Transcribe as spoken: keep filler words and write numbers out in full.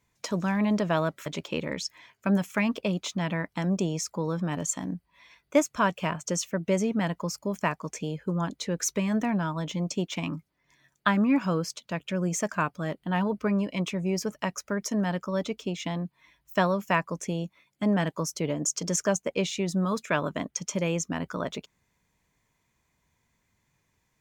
to learn and develop educators from the Frank H. Netter, M D School of Medicine. This podcast is for busy medical school faculty who want to expand their knowledge in teaching. I'm your host, Doctor Lisa Coplet, and I will bring you interviews with experts in medical education, fellow faculty, and medical students to discuss the issues most relevant to today's medical education.